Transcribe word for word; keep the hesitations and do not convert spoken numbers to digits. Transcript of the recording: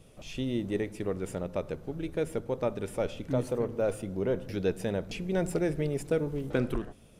și direcțiilor de sănătate publică, se pot adresa și caselor de asigurări județene și, bineînțeles, Ministerului pentru